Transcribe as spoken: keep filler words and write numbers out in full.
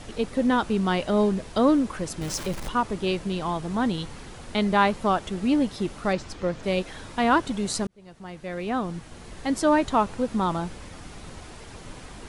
It could not be my own, own Christmas if Papa gave me all the money, and I thought to really keep Christ's birthday, I ought to do something of my very own, and so I talked with Mama.